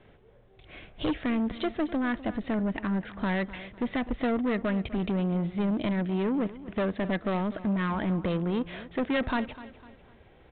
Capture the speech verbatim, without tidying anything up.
Hey friends, just like the last episode with Alex Clark, this episode we're going to be doing a Zoom interview with those other girls, Amal and Bailey. So if you're a podcast